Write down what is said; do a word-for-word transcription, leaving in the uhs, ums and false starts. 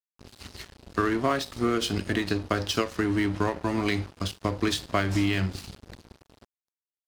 A revised version edited by Geoffrey V. Bromley was published by V M.